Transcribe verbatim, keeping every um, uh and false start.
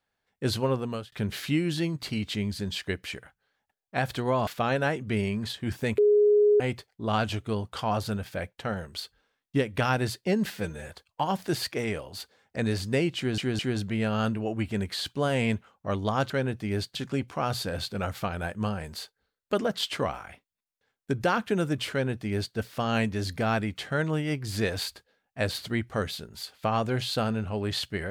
is one of the most confusing teachings in Scripture. After all, finite beings who think in logical cause and effect terms. Yet God is infinite, off the scales, and His nature is, is beyond what we can explain or logically processed in our finite minds. But let's try. The doctrine of the Trinity is defined as God eternally exists as three persons, Father, Son, and Holy Spirit,